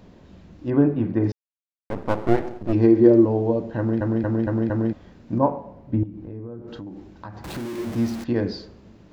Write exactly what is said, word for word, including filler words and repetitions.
even if they appropriate behavior lower primary, primary, primary, primary, primary, not be able to articulate these fears.